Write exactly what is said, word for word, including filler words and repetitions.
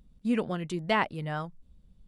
You don't want to do that, you know.